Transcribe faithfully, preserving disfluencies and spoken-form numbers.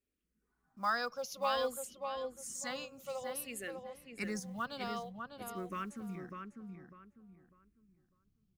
Mario Cristobal's saying for the whole season, it is one and oh. Let's move on from here. Move on from here.